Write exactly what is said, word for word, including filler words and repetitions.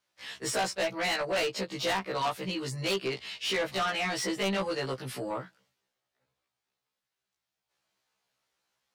The suspect ran away, took the jacket off, and he was naked. Sheriff Don Aaron says they know who they're looking for.